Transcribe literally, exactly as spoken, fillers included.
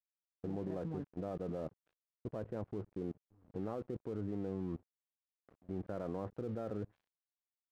în modul acesta. Da, da, da. După aceea am fost în, în alte părți din, din țara noastră, dar